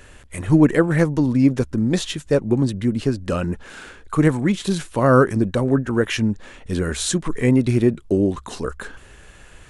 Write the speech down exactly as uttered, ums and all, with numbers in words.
And who would ever have believed that the mischief that woman's beauty has done could have reached as far in the downward direction as our superannuated old clerk?